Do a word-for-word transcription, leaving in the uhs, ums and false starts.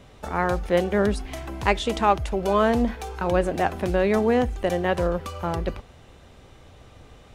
Our vendors actually talked to one I wasn't that familiar with that another uh, department